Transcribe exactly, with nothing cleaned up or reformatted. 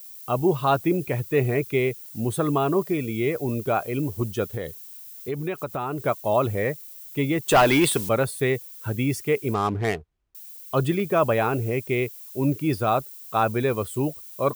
अबू हातिम कहते हैं कि मुसलमानों के लिए उनका इल्म हुज्जत है। इब्न क़तान का कौल है कि ये चालीस बरस से हदीस के इमाम हैं। अजली का बयान है कि उनकी ज़ात काबिल वसूक़ और